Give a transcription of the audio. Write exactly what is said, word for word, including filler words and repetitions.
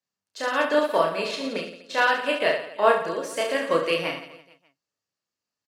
चार दो फॉर्मेशन में चार हिटर और दो सेटर होते हैं।